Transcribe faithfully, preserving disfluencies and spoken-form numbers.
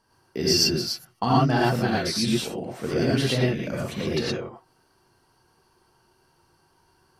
is On Mathematics Useful for the Understanding of Plato?